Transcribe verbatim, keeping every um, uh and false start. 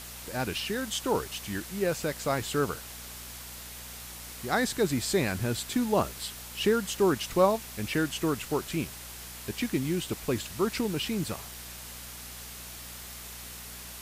to add a shared storage to your E S X i server. The iSCSI SAN has two L U Ns, Shared Storage twelve and Shared Storage fourteen, that you can use to place virtual machines on.